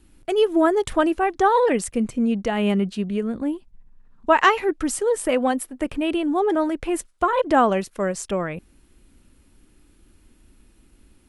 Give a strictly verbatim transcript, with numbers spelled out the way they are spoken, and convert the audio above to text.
And you've won the twenty-five dollars, continued Diana jubilantly. Why, I heard Priscilla say once that the Canadian woman only pays five dollars for a story.